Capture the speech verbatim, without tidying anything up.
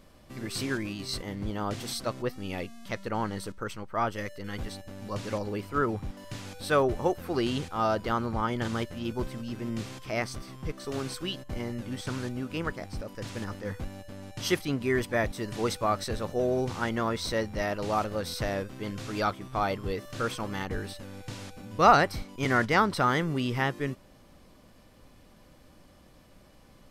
series, and you know, it just stuck with me. I kept it on as a personal project, and I just loved it all the way through. So hopefully uh, down the line I might be able to even cast Pixel and Sweet and do some of the new GamerCat stuff that's been out there. Shifting gears back to the voice box as a whole, I know I said that a lot of us have been preoccupied with personal matters, but in our downtime we have been